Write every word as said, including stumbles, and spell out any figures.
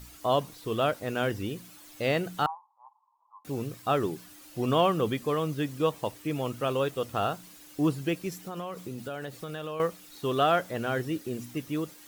of solar energy N আই নতুন আৰু পুনৰ নৱীকৰণযোগ্য শক্তি মন্ত্ৰালয় তথা উজবেকিস্তানৰ ইণ্টাৰনেশ্যনেলৰ ছলাৰ এনাৰ্জি ইনষ্টিটিউট